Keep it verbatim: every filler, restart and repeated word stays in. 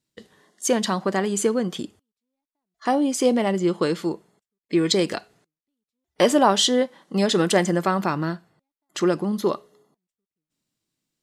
现场回答了一些问题，还有一些没来得及回复，比如这个 S 老师，你有什么赚钱的方法吗？除了工作。